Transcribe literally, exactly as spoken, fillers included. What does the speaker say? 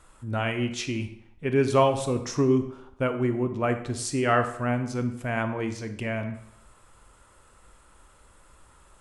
Naichi, it is also true that we would like to see our friends and families again.